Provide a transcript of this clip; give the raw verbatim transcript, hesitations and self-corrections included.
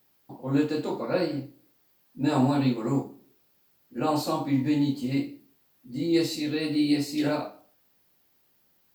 On était tout pareil, mais en moins rigolo. L'ensemble puis le bénitier, dit Yessiré, dit Yessira.